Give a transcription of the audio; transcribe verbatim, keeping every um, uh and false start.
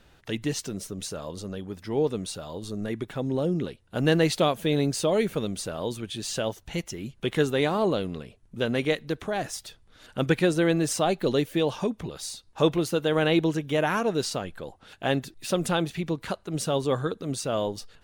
They distance themselves and they withdraw themselves and they become lonely. And then they start feeling sorry for themselves, which is self-pity, because they are lonely. Then they get depressed. And because they're in this cycle, they feel hopeless. Hopeless that they're unable to get out of the cycle. And sometimes people cut themselves or hurt themselves